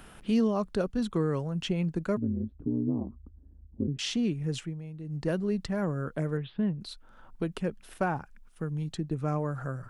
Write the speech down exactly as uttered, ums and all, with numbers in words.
He locked up his girl and chained the governess to a rock, where she has remained in deadly terror ever since, but kept fat for me to devour her.